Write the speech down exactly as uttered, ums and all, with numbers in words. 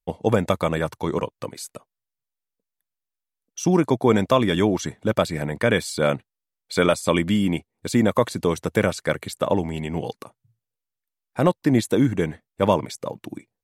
oven takana jatkoi odottamista. Suurikokoinen taljajousi lepäsi hänen kädessään, selässä oli viini ja siinä kaksitoista teräskärkistä alumiininuolta. Hän otti niistä yhden ja valmistautui.